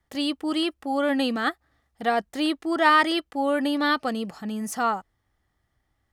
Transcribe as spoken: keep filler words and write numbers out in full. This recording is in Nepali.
त्रिपुरी पूर्णिमा र त्रिपुरारी पूर्णिमा पनि भनिन्छ।